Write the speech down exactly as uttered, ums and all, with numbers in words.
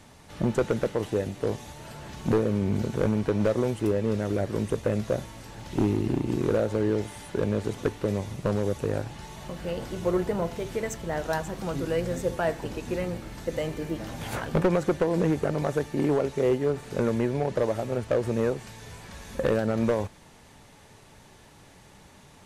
un setenta por ciento, de, en, en entenderlo un cien y en hablarlo un setenta por ciento. Y gracias a Dios en ese aspecto no, no me batallaba. Ok, y por último, ¿qué quieres que la raza, como tú le dices, sepa de ti? ¿Qué quieren que te identifiquen? No, pues más que todo mexicano, más aquí, igual que ellos, en lo mismo, trabajando en Estados Unidos, eh, ganando